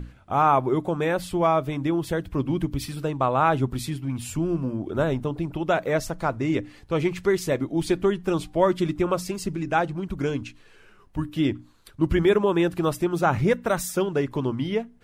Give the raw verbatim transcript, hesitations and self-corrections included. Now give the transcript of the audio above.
Ah, eu começo a vender um certo produto, eu preciso da embalagem, eu preciso do insumo, né? Então tem toda essa cadeia. Então a gente percebe, o setor de transporte ele tem uma sensibilidade muito grande. Porque no primeiro momento que nós temos a retração da economia,